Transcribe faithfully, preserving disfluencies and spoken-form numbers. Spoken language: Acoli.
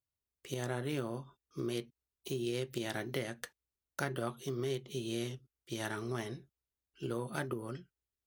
pyeraryo med iye pyeradek ka dok imed iye pyerangwen, loo adwol